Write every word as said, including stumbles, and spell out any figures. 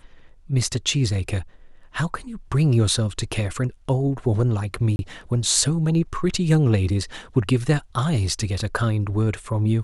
Mister Cheesacre, how can you bring yourself to care for an old woman like me, when so many pretty young ladies would give their eyes to get a kind word from you?"